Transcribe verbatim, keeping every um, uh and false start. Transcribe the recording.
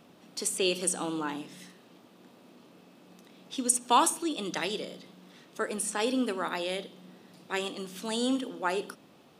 to save his own life. He was falsely indicted for inciting the riot by an inflamed white